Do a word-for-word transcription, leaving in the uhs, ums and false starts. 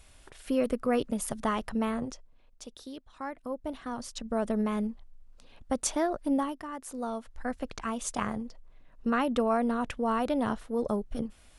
Fear the greatness of thy command, to keep heart open house to brother men. But till in thy God's love perfect I stand, my door not wide enough will open.